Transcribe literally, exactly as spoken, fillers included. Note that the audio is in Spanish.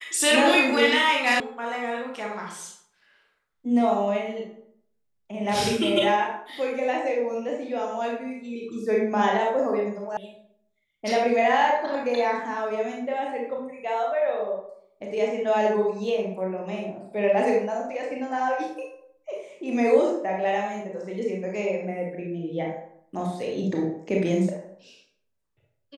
Ser No, muy pues buena en algo, mala en algo que amas. no, en, en la primera, porque la segunda, si yo amo algo y, y- y soy mala, pues obviamente me voy a ir. En la primera, como que, ajá, obviamente va a ser complicado, pero estoy haciendo algo bien, por lo menos. Pero en la segunda no estoy haciendo nada bien y me gusta, claramente. Entonces yo siento que me deprimiría. No sé, ¿y tú qué piensas?